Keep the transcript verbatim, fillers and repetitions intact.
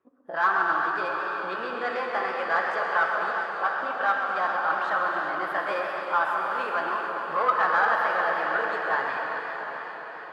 ರಾಮನೊಂದಿಗೆ ನಿಮ್ಮಿಂದಲೇ ತನಗೆ ರಾಜ್ಯ ಪ್ರಾಪ್ತಿ ಪತ್ನಿ ಪ್ರಾಪ್ತಿಯಾದ ಅಂಶವನ್ನು ನೆನೆಸದೆ ಆ ಸುಗ್ರೀವನು ಭೋಗ ಲಾಲಸೆಗಳಲ್ಲಿ ಮುಳುಗಿದ್ದಾನೆ.